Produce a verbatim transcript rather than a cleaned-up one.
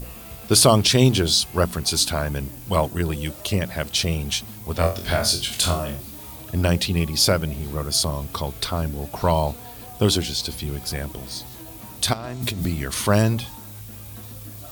The song Changes references time, and, well, really, you can't have change without the passage of time. In nineteen eighty-seven, he wrote a song called Time Will Crawl. Those are just a few examples. Time can be your friend,